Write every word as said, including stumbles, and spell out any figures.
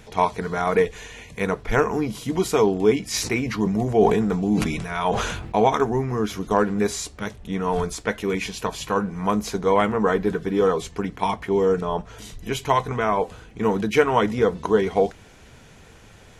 talking about it. And apparently he was a late stage removal in the movie. Now, a lot of rumors regarding this spec, you know, and speculation stuff started months ago. I remember I did a video that was pretty popular, and um, just talking about, you know, the general idea of Grey Hulk.